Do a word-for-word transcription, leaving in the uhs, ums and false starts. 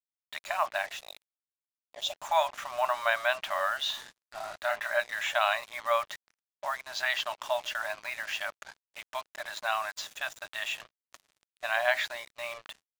to count, actually. Here's a quote from one of my mentors, uh, Doctor Edgar Schein. He wrote Organizational Culture and Leadership, a book that is now in its fifth edition. And I actually named